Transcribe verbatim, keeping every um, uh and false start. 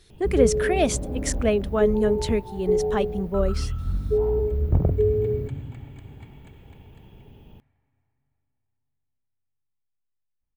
"Look at his crest!" exclaimed one young turkey in his piping voice.